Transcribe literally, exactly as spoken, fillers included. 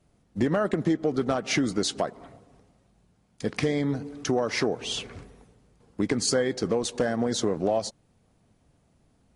The American people did not choose this fight. It came to our shores. We can say to those families who have lost